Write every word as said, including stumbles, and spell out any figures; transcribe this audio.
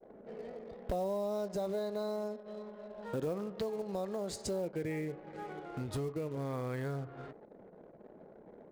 পাওয়া যাবে না। রন্তং মনশ্চক্রে যোগমায়া